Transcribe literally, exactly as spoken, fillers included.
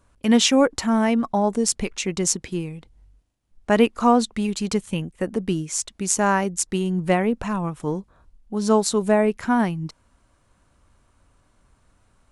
In a short time all this picture disappeared, but it caused Beauty to think that the Beast, besides being very powerful, was also very kind.